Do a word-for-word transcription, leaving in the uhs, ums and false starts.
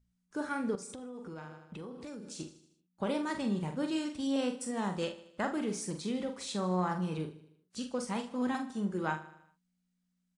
クハンドストロークは両手打ち。これまでに ダブリューティーエー ツアーでダブルスじゅうろく勝を挙げる。自己最高ランキングは